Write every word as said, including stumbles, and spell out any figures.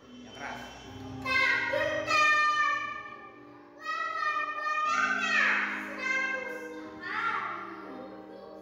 Yang keras.